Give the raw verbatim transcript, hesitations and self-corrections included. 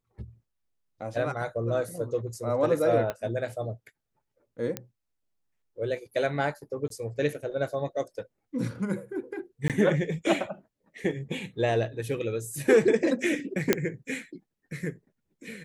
عشان الكلام معاك والله في توبكس آه، وانا مختلفة زيك. خلاني افهمك. ايه بقول لك الكلام معاك في توبكس مختلفة خلاني افهمك اكتر. لا لا ده شغل بس.